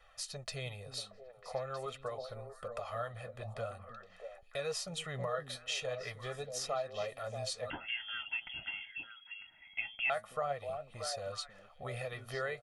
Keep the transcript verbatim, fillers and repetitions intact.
Instantaneous. The corner was broken, but the harm had been done. Edison's remarks shed a vivid sidelight on this. Black Friday, he says, we had a very